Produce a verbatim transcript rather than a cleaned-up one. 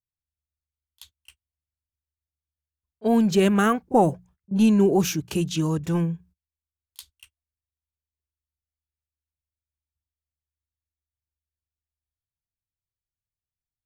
Oúnjẹ máa ń pọ̀ nínú oṣù kejì ọdún.